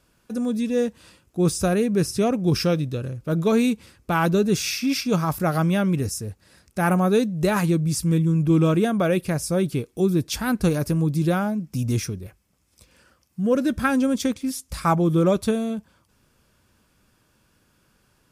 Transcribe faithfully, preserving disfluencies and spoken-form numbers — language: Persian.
مدیر گستره بسیار گشادی داره و گاهی به اعداد شش یا هفت رقمی هم میرسه. درآمدهای ده یا بیست میلیون دلاری هم برای کسایی که عضو چند تا هیئت مدیرن دیده شده. مورد پنجم چک لیست تبادلات